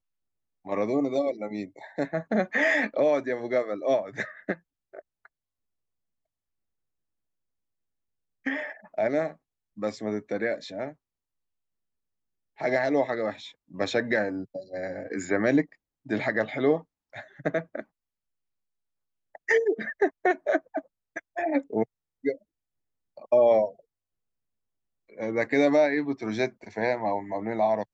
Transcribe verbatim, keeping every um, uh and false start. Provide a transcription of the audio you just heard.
مارادونا ده ولا مين؟ اقعد يا ابو جبل اقعد. انا بس ما تتريقش ها. حاجه حلوه وحاجه وحشه، بشجع ال- آه، الزمالك، دي الحاجه الحلوه. و- اه، ده كده بقى ايه، بتروجيت فاهم، او المقاولين العرب.